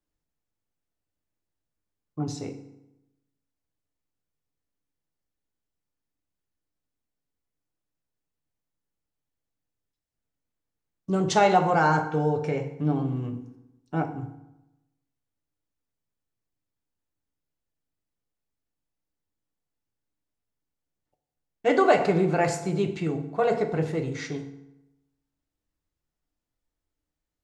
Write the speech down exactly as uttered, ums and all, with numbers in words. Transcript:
Ma sì. Non ci hai lavorato, che non... ah, e dov'è che vivresti di più? Qual è che preferisci?